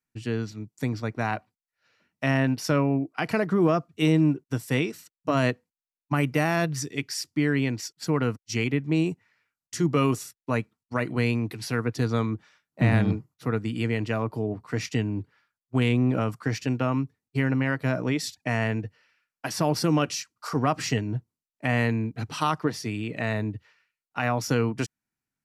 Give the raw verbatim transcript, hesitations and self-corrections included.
and things like that. And so I kind of grew up in the faith, but my dad's experience sort of jaded me to both like right-wing conservatism and mm-hmm. sort of the evangelical Christian wing of Christendom here in America, at least. And I saw so much corruption and hypocrisy. And I also just